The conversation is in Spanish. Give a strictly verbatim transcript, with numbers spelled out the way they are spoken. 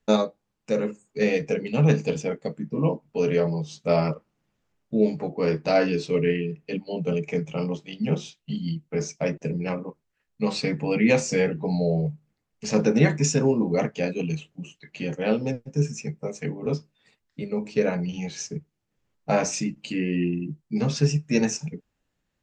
A ter- eh, terminar el tercer capítulo, podríamos dar un poco de detalles sobre el mundo en el que entran los niños y pues ahí terminarlo. No sé, podría ser como, o sea, tendría que ser un lugar que a ellos les guste, que realmente se sientan seguros y no quieran irse. Así que no sé si tienes